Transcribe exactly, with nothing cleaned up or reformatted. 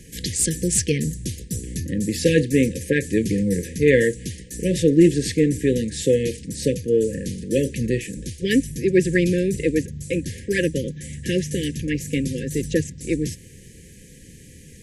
supple skin. And besides being effective, getting rid of hair, it also leaves the skin feeling soft and supple and well-conditioned. Once it was removed, it was incredible how soft my skin was. It just, it was